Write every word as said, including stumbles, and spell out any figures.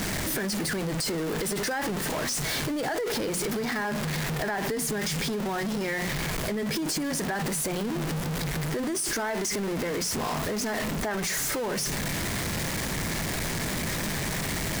difference between the two is a driving force. In the other case, if we have about this much P one here, and then P two is about the same, then this drive is going to be very small. There's not that much force